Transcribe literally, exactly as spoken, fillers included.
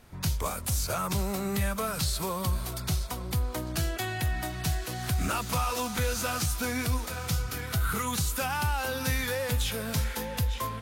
Под самый небосвод на палубе застыл хрустальный вечер.